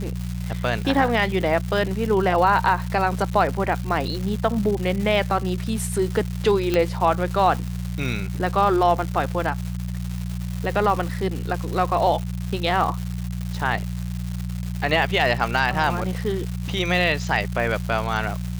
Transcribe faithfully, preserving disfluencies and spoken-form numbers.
Apple พี่ทำงานอยู่ใน Apple พี่รู้แล้วว่าอ่ะกำลังจะปล่อยโปรดักต์ใหม่อีนี่ต้องบูมแน่ๆตอนนี้พี่ซื้อกระจุยเลยช้อนไว้ก่อนอืมแล้วก็รอมันปล่อยโปรดักต์แล้วก็รอมันขึ้นแล้วเราก็ออกอย่างเงี้ยหรอใช่อันเนี้ยพี่อาจจะทำได้ถ้าหมดพี่ไม่ได้ใส่ไปแบบประมาณแบบ